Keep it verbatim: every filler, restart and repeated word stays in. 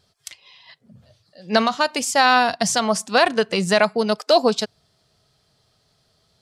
Намагатися самоствердитись за рахунок того, що